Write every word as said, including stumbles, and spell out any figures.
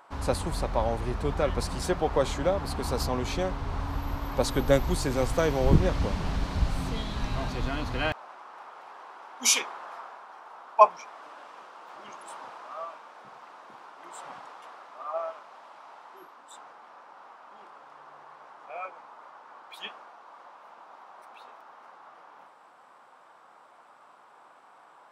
Ça se trouve, ça part en vrille totale, parce qu'il sait pourquoi je suis là, parce que ça sent le chien, parce que d'un coup, ses instincts, ils vont revenir, quoi. Non, c'est jamais, parce que là... Couché. Pas bouger. Bouge doucement. Voilà. Doucement. Voilà. Bouge doucement. Bouge. Voilà. Pied. Pied.